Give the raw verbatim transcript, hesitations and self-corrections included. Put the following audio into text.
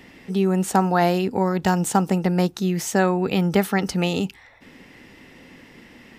you in some way or done something to make you so indifferent to me.